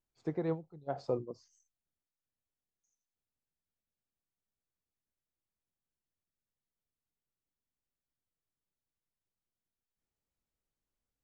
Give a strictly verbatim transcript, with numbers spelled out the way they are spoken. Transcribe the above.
تفتكر ايه ممكن يحصل بس؟